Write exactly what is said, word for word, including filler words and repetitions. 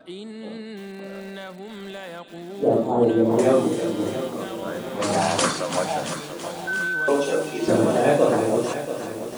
إنهم ليقولون